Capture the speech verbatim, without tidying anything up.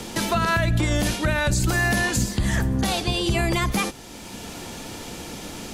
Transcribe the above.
If I get restless,